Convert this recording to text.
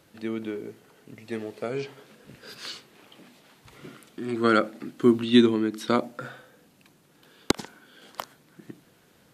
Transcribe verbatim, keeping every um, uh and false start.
Vidéo de, du démontage. Donc voilà, pas oublier de remettre ça.